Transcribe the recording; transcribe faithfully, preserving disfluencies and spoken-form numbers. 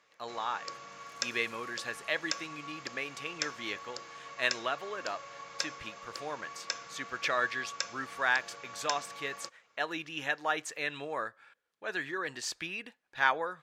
alive. eBay Motors has everything you need to maintain your vehicle and level it up to peak performance. Superchargers, roof racks, exhaust kits, L E D headlights, and more. Whether you're into speed, power,